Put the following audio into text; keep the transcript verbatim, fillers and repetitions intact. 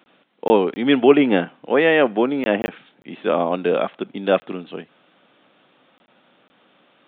Oh, you mean bowling ah? Oh yeah, yeah, bowling I have. It's uh, on the after in the afternoon. Sorry.